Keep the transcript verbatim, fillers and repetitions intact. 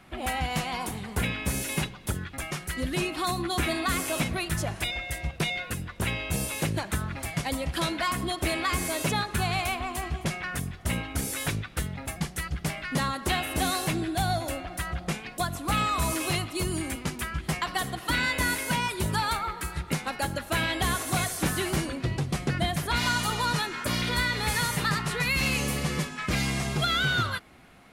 Yeah. You leave home looking like a preacher, and you come back looking like a junkie. Now I just don't know what's wrong with you. I've got to find out where you go. I've got to find out what you do. There's some other woman climbing up my tree. Whoa!